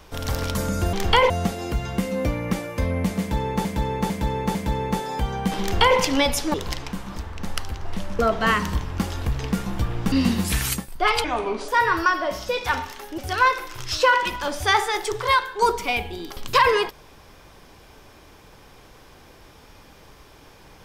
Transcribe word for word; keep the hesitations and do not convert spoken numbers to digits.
ერთი მეცხრე ლობა დანიელო სანამ მაგას შეჭამ მიწამად შაპიტოს სასაჩუქრა ყუთები თან